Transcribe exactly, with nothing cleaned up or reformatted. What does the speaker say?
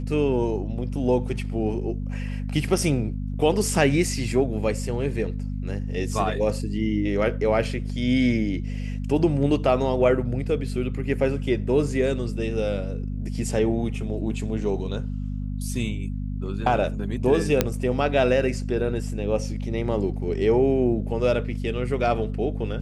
muito, muito louco, tipo... Porque, tipo assim, quando sair esse jogo vai ser um evento, né? Esse vai. negócio de... Eu, eu acho que todo mundo tá num aguardo muito absurdo, porque faz o quê? doze anos desde a, de que saiu o último, último jogo, né? Sim, doze Cara, anos. Cara, doze anos. Tem uma galera esperando esse negócio que nem maluco. Eu, quando eu era pequeno, eu jogava um pouco, né?